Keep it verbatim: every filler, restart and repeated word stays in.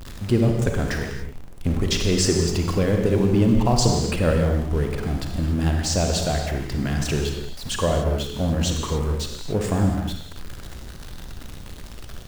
give up the country, in which case it was declared that it would be impossible to carry on the brake hunt in a manner satisfactory to masters, subscribers, owners of coverts, or farmers.